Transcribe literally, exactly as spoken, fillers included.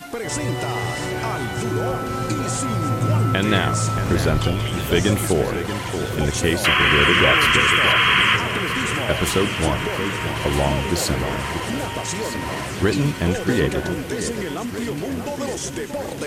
Presenta al duro y sin guantes. And now, presenting Fig and Four in the case of the Greater Gatsby. Episode one, A Long December. Written and created